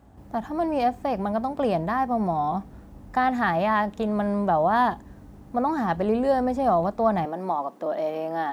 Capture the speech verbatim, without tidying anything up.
แต่ถ้ามันมีเอฟเฟกต์มันก็ต้องเปลี่ยนได้ป่ะหมอการหายากินมันแบบว่ามันต้องหาไปเรื่อยๆไม่ใช่หรอว่าตัวไหนมันเหมาะกับตัวเองอะ